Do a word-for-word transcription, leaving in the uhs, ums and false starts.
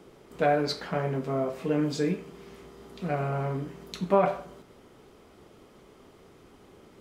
that is kind of uh, flimsy, um, but